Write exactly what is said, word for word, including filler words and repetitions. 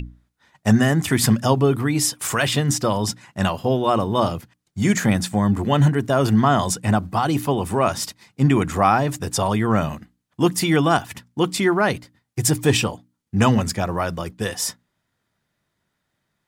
And then, through some elbow grease, fresh installs, and a whole lot of love, you transformed one hundred thousand miles and a body full of rust into a drive that's all your own. Look to your left. Look to your right. It's official. No one's got a ride like this.